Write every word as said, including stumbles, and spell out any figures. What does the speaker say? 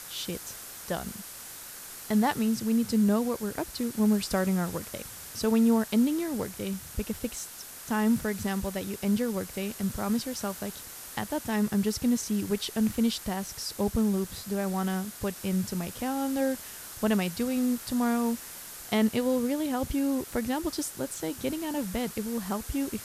shit done. And that means we need to know what we're up to when we're starting our workday. So when you are ending your workday, pick a fixed time, for example, that you end your workday, and promise yourself, like, at that time, I'm just going to see which unfinished tasks, open loops do I want to put into my calendar, what am I doing tomorrow, and it will really help you, for example, just let's say getting out of bed. It will help you if